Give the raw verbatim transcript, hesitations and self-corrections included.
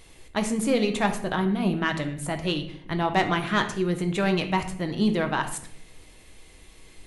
"I sincerely trust that I may, madam," said he, "and I'll bet my hat he was enjoying it better than either of us."